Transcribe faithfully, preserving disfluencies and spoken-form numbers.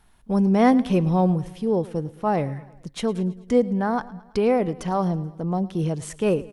When the man came home with fuel for the fire, the children did not dare to tell him that the monkey had escaped.